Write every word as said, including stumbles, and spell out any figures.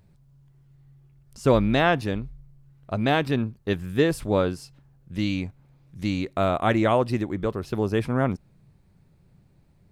So imagine, imagine if this was the, the uh, ideology that we built our civilization around.